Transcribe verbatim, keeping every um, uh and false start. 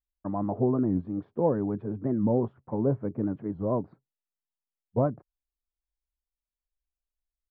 on the whole amusing story, which has been most prolific in its results. But